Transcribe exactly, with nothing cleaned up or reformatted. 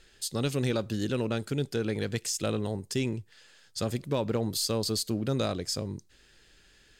lyssnade från hela bilen och den kunde inte längre växla eller någonting. Så han fick bara bromsa och så stod den där liksom